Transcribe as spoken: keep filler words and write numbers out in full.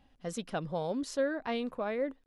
"Has he come home, sir?" I inquired.